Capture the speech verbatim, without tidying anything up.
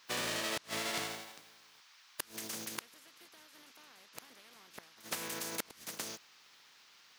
This is a two thousand five Hyundai Elantra.